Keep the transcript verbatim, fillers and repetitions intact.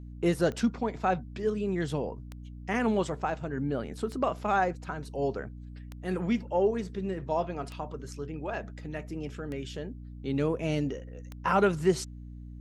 is uh, two point five billion years old. Animals are five hundred million, so it's about five times older. And we've always been evolving on top of this living web, connecting information, you know, and out of this